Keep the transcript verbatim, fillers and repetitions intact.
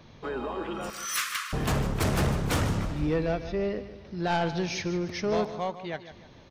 یه دفعه لرزش شروع شد. با خاک یک